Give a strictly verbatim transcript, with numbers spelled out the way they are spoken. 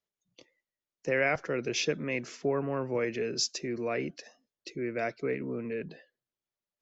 Thereafter, the ship made four more voyages to Leyte to evacuate wounded.